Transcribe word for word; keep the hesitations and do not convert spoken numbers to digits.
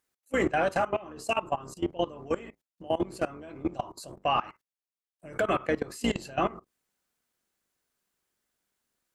歡迎大家參加我哋三藩市播道會網上嘅五堂崇拜。我哋今日繼續思想